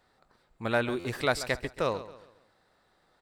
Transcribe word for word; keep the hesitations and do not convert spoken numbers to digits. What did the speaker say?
melalui Ikhlas Capital.